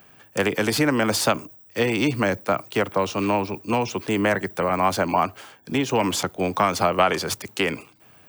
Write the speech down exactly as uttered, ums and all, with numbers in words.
Eli, eli siinä mielessä ei ihme, että kiertotalous on noussut, noussut niin merkittävään asemaan niin Suomessa kuin kansainvälisestikin.